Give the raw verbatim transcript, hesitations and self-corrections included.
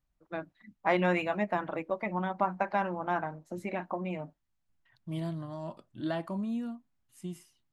Claro. Ay, no, dígame tan rico que es una pasta carbonara. No sé si la has comido. Mira, no la he comido, sí, sí,